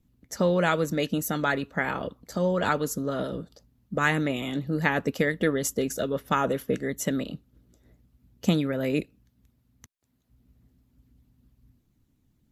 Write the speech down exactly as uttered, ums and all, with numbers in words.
told I was making somebody proud, told I was loved by a man who had the characteristics of a father figure to me. Can you relate?